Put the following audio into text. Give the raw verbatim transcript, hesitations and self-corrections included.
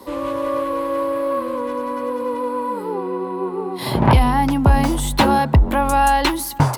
Я не боюсь, что опять провалюсь, ведь